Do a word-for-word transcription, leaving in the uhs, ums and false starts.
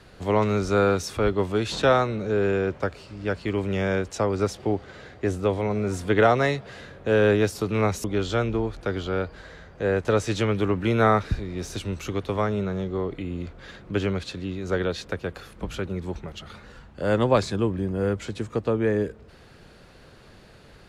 Zadowolony ze swojego wyjścia, tak jak i również cały zespół jest zadowolony z wygranej. Jest to dla nas drugie z rzędu, także teraz jedziemy do Lublina, jesteśmy przygotowani na niego i będziemy chcieli zagrać tak jak w poprzednich dwóch meczach. No właśnie, Lublin przeciwko Tobie.